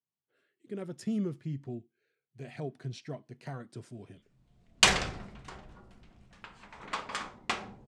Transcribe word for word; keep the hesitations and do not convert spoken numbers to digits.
You can have a team of people that help construct the character for him.